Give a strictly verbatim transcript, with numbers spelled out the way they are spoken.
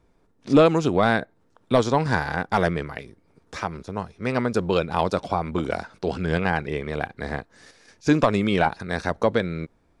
เริ่มรู้สึกว่าเราจะต้องหาอะไรใหม่ๆทำซะหน่อยไม่งั้นมันจะเบิร์นเอาท์จากความเบื่อตัวเนื้องานเองนี่แหละนะฮะซึ่งตอนนี้มีละนะครับก็เป็น